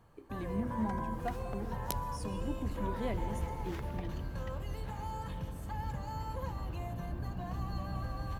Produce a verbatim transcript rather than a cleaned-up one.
Les mouvements du parcours sont beaucoup plus réalistes et fluides.